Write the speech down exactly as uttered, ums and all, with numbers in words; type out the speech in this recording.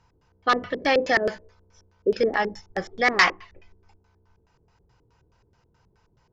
Fried potatoes, eaten as a snack.